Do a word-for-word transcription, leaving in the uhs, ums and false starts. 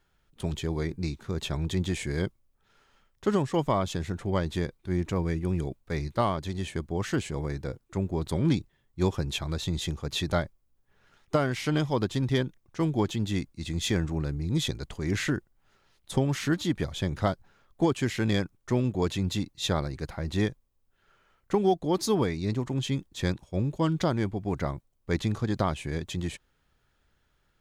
总结为李克强经济学。这种说法显示出外界对于这位拥有北大经济学博士学位的中国总理有很强的信心和期待。但十年后的今天，中国经济已经陷入了明显的颓势。从实际表现看，过去十年中国经济下了一个台阶。中国国资委研究中心前宏观战略部部长、北京科技大学经济学